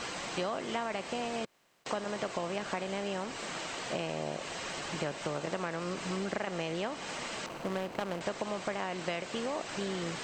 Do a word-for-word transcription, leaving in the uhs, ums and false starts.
Yo la verdad que cuando me tocó viajar en avión, eh, yo tuve que tomar un, un remedio, un medicamento como para el vértigo y